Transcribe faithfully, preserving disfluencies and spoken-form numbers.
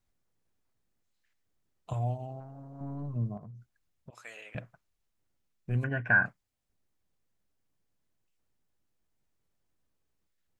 อ๋อโอเคครับเป็นบรรยากาศ